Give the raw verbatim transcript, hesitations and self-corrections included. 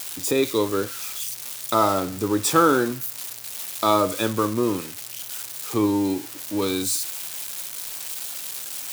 TakeOver, uh, the return of Ember Moon, who was